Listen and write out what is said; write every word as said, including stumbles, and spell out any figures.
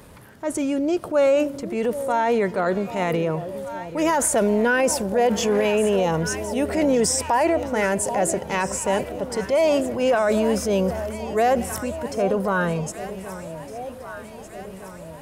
as a unique way to beautify your garden patio. We have some nice red geraniums. You can use spider plants as an accent, but today we are using red sweet potato vines.